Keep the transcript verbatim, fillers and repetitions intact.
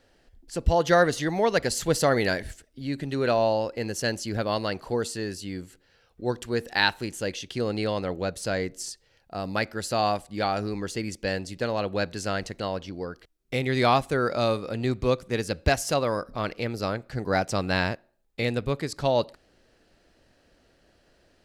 So Paul Jarvis, you're more like a Swiss Army knife. You can do it all in the sense you have online courses. You've worked with athletes like Shaquille O'Neal on their websites, uh, Microsoft, Yahoo, Mercedes-Benz. You've done a lot of web design technology work. And you're the author of a new book that is a bestseller on Amazon. Congrats on that. And the book is called